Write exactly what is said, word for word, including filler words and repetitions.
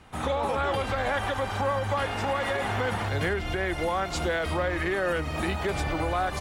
Oh, that was a heck of a throw by Troy Aikman. And here's Dave Wannstedt right here, and he gets to relax.